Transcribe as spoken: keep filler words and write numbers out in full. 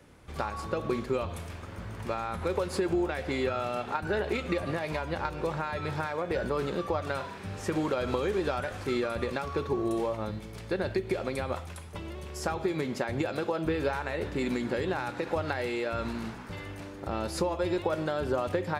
tải stock bình thường. Và cái con Cebu này thì uh, ăn rất là ít điện nha anh em nhé, ăn có hai mươi hai oát điện thôi. Những cái con uh, Cebu đời mới bây giờ đấy thì uh, điện năng tiêu thụ uh, rất là tiết kiệm anh em ạ. Sau khi mình trải nghiệm với con Vega này đấy, thì mình thấy là cái con này uh, uh, so với cái con uh, giê tê ích hai